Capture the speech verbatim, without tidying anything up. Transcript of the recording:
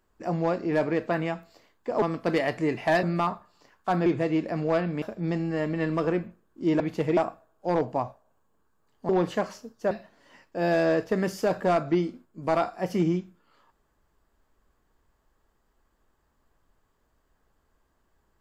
الأموال إلى بريطانيا من طبيعة الحال، ثم قام بهذه الأموال من من المغرب إلى بتهريب أوروبا. أول شخص تمسك ببراءته